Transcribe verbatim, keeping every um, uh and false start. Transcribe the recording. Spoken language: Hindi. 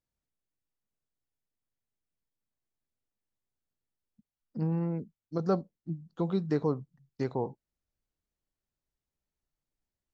हम्म, मतलब क्योंकि देखो देखो